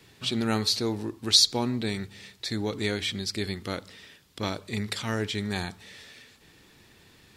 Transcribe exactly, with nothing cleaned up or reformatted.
In the realm of still re- responding to what the ocean is giving, but but encouraging that.